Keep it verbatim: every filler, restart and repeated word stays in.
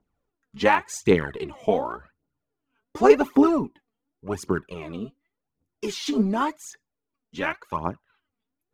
Jack stared in horror. "Play the flute," whispered Annie. "Is she nuts?" Jack thought.